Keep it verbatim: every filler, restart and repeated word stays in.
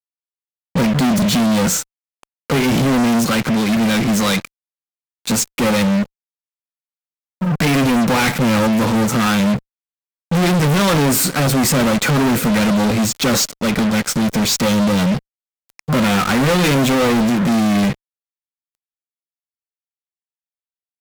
like, dude's a genius. Like, he remains likable even though he's, like, just getting baited and blackmailed the whole time. The, the villain is, as we said, like, totally forgettable. He's just, like, a Lex Luthor stand-in. But, uh, I really enjoyed the,